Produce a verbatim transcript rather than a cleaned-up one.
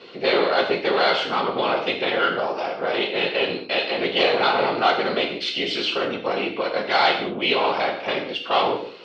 They were, I think they were astronomical, and I think they earned all that, right? And and, and again, I'm not going to make excuses for anybody, but a guy who we all had pegged as probably